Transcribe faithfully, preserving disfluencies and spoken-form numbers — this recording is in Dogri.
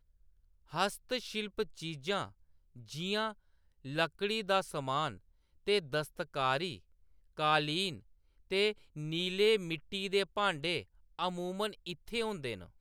हस्तशिल्प चीजां जि'यां लकड़ी दा समान ते दस्तकारी, कालीन ते नीले मिट्टी दे भांडे अमूमन इत्थें होंदे न।